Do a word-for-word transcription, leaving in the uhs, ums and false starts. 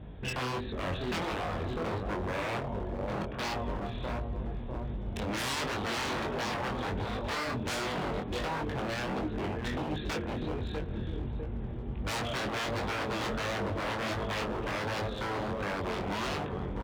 Truths are symbolized as the law and prophets. And now the law and the prophets are distilled down to the Ten Commandments in two sentences. Thou shalt love the Lord thy God with all thy heart, with all thy soul, with all thy mind.